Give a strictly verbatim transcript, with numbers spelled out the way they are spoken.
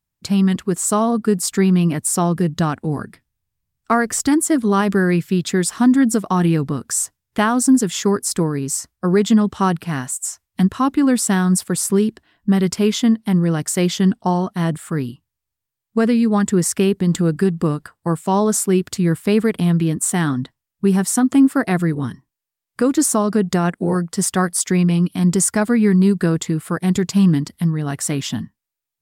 Entertainment with Saul Good streaming at saul good dot org. Our extensive library features hundreds of audiobooks, thousands of short stories, original podcasts, and popular sounds for sleep, meditation, and relaxation, all ad-free. Whether you want to escape into a good book or fall asleep to your favorite ambient sound, we have something for everyone. Go to saul good dot org to start streaming and discover your new go-to for entertainment and relaxation.